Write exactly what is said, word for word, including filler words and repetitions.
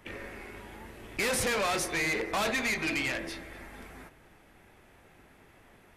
इस वास्ते अज की दुनिया